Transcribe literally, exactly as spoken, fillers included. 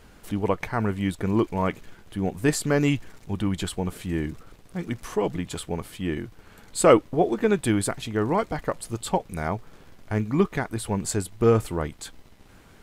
what our camera view is going to look like. Do we want this many, or do we just want a few? I think we probably just want a few. So what we're going to do is actually go right back up to the top now and look at this one that says birth rate.